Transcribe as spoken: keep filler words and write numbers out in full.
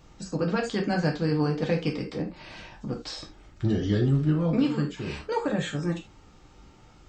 Сколько? двадцать лет назад воевал этой ракетой-то. Вот. Не, я не убивал. Не вы. Ну, хорошо, значит.